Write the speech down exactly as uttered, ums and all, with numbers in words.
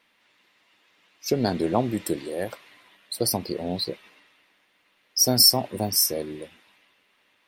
Chemin de l'Embutelière, soixante et onze, cinq cents Vincelles